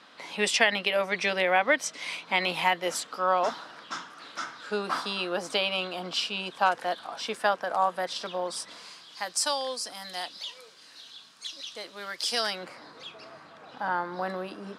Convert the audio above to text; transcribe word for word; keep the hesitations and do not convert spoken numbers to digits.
he was trying to get over Julia Roberts, and he had this girl who he was dating, and she thought that she felt that all vegetables had souls, and that that we were killing um, when we eat